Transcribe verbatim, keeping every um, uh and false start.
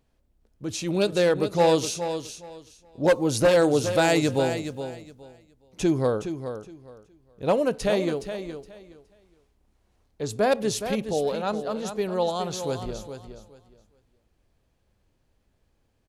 But she went there because what was there was valuable to her. And I want to tell you, as Baptist people, and I'm, I'm just being real honest with you,